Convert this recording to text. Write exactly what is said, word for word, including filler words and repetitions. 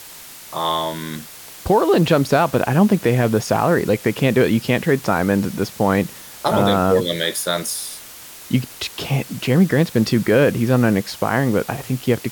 Um, Portland jumps out, but I don't think they have the salary. Like, they can't do it. You can't trade Simons at this point. I don't uh, think Portland makes sense. You can't. Jeremy Grant's been too good. He's on an expiring, but I think you have to